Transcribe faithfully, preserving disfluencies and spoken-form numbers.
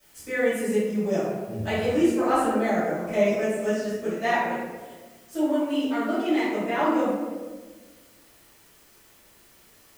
experiences, if you will. Like, at least for us in America, okay? Let's, let's just put it that way. So when we are looking at the value of